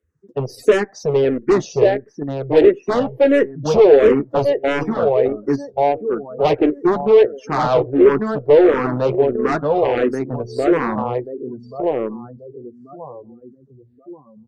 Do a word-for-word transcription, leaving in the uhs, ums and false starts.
and sex and ambition, sex and ambition, infinite joy of joy is offered. Like an ignorant child who wants to go on making mud pies in a slum,